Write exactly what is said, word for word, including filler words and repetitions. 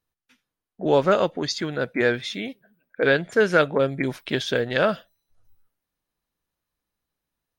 "Głowę opuścił na piersi, ręce zagłębił w kieszeniach."